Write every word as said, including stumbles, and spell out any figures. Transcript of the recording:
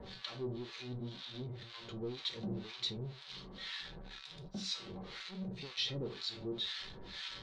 I will really not wait and waiting. So, a few shadows would